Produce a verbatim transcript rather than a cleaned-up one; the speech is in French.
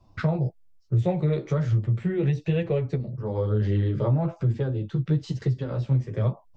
chambre, je sens que, tu vois, je peux plus respirer correctement. Genre, euh, j'ai vraiment, je peux faire des toutes petites respirations, et cetera.